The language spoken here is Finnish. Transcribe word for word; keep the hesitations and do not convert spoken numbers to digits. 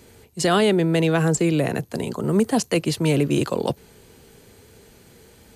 Ja se aiemmin meni vähän silleen, että niin kuin, no mitäs tekisi mieli viikonloppu.